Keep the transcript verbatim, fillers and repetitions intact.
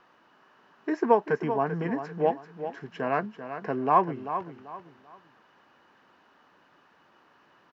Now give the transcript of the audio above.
It's about thirty-one minutes walk to Jalan Telawi.